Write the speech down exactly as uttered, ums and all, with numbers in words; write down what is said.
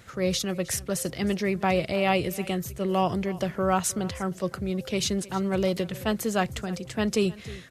Creation of explicit imagery via A I is against the law under the Harassment, Harmful Communications and Related Offences Act twenty twenty.